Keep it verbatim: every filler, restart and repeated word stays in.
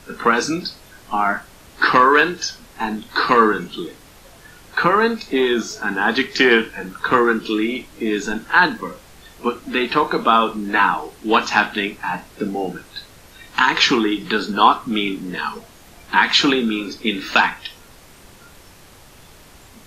the present, are current and currently. Current is an adjective and currently is an adverb, but they talk about now, what's happening at the moment. Actually does not mean now. Actually means in fact.